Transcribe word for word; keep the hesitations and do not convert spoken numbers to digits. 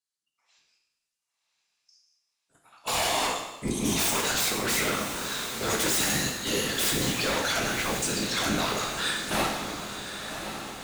哦，你你说的是不是？我之前也是你给我看的时候自己看到了。